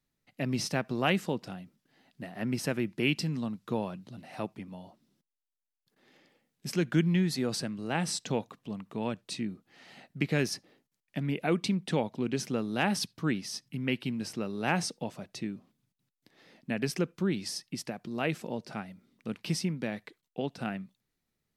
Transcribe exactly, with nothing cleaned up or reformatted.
En mi stap life all time, na en mi savi beten lon God lon help me more. This la good news ios em last talk lon God too, because en mi outim talk lo this la last priest in making this la last offer too. Now this la priest is stap life all time, lon kiss him back all time,